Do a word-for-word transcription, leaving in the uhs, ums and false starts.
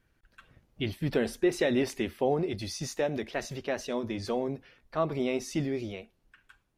Il fut un spécialiste des faunes et du système de classification des zones Cambrien-Silurien.